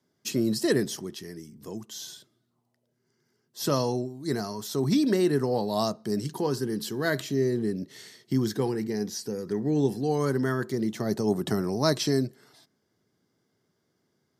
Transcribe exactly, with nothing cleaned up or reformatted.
They didn't switch any votes. So, you know, so he made it all up, and he caused an insurrection, and he was going against uh, the rule of law in America, and he tried to overturn an election.